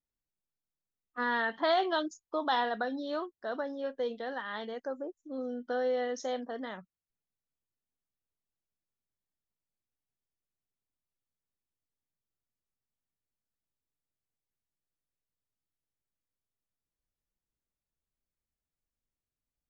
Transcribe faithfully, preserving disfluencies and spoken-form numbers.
À thế ngân của bà là bao nhiêu? Cỡ bao nhiêu tiền trở lại để tôi biết, ừ, tôi ờ, xem thử nào.